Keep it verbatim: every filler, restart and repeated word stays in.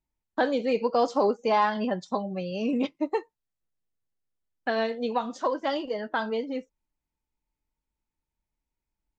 可能你自己不够抽象，你很聪明，呃，你往抽象一点的方面去